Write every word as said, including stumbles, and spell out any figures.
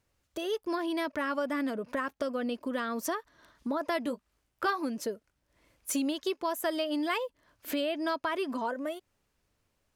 प्रत्येक महिना प्रावधानहरू प्राप्त गर्ने कुरा आउँछ, म त ढुक्क हुन्छु। छिमेकी पसलले यिनलाई फेड नपारी घरमै